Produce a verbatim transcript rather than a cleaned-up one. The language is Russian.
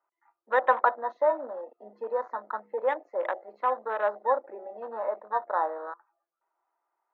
В этом отношении интересам Конференции отвечал бы разбор применения этого правила.